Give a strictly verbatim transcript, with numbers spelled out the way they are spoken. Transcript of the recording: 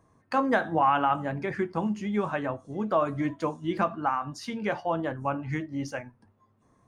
今日華南人嘅血統主要係由古代越族以及南遷嘅漢人混血而成